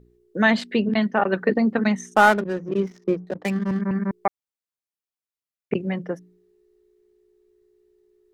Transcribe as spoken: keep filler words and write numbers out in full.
mais pigmentada, porque eu tenho também sardas e isso, e eu tenho uma pigmentação.